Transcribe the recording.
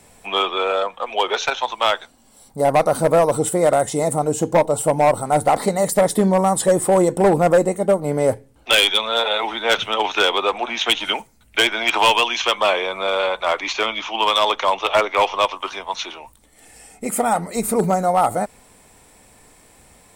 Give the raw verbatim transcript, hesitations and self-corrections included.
om er uh, een mooie wedstrijd van te maken. Ja, wat een geweldige sfeeractie hè, van de supporters vanmorgen. Als dat geen extra stimulans geeft voor je ploeg, dan weet ik het ook niet meer. Nee, dan uh, hoef je het nergens meer over te hebben. Dat moet iets met je doen. Deed in ieder geval wel iets met mij. En uh, nou, die steun die voelen we aan alle kanten. Eigenlijk al vanaf het begin van het seizoen. Ik, vraag, ik vroeg mij nou af, hè.